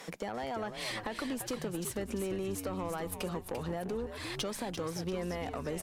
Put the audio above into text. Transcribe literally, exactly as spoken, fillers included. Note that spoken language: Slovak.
tak ďalej, ale ako by ste to vysvetlili z toho laického pohľadu, čo sa dozvieme o